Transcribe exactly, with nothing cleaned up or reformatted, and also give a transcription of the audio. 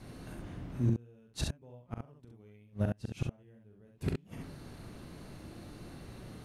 the ten ball out of the way, let's try here in the red three.